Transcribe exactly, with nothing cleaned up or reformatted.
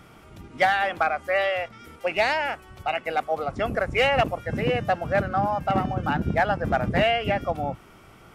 ya embaracé, pues ya, para que la población creciera, porque sí, estas mujeres no estaban muy mal. Ya las embaracé, ya como